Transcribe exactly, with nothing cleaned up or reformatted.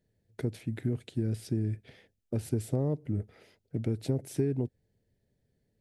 cas de figure qui est assez, assez simple. Eh ben, tiens, tu sais,